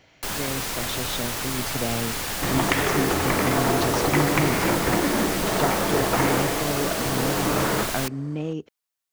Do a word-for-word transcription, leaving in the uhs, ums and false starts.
Very special show for you today. Please stick around just a moment. Doctor Michael Nova, or Nate.